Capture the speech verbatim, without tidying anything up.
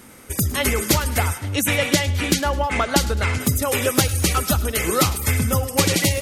And you wonder, is he a Yankee? No, I'm a Londoner. Tell your mate I'm dropping it rough. Know what it is?